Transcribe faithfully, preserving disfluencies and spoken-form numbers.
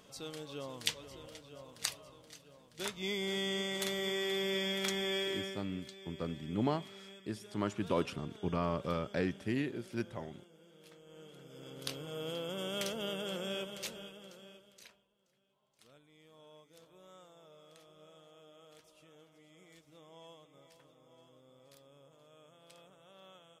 فاطمه جان ist dann, und dann die Nummer ist zum Beispiel Deutschland oder äh, L T ist Litauen.